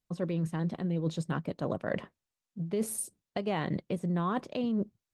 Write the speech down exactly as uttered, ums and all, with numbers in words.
are being sent and they will just not get delivered. This, again, is not a